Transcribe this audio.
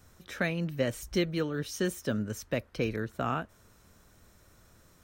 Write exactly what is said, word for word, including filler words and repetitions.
Trained vestibular system, the spectator thought.